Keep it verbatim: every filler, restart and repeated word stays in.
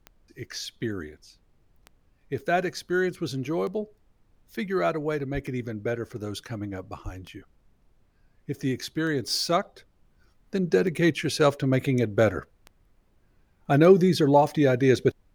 experience. If that experience was enjoyable, figure out a way to make it even better for those coming up behind you. If the experience sucked, then dedicate yourself to making it better. I know these are lofty ideas, but